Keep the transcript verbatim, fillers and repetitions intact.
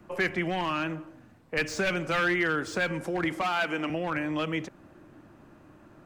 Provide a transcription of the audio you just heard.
fifty-one at seven thirty or seven forty-five in the morning, let me tell you,